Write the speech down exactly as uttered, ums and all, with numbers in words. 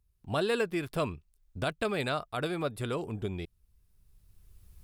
మల్లెల తీర్థం దట్టమైన అడవి మధ్యలో ఉంటుంది.